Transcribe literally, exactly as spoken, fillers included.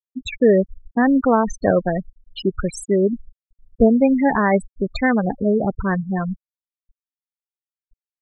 Truth unglossed over, she pursued, bending her eyes determinately upon him.